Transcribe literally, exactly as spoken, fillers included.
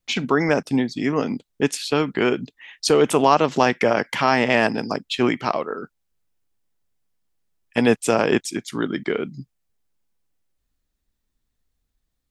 should bring that to New Zealand. It's so good. So it's a lot of like uh, cayenne and like chili powder, and it's uh it's it's really good.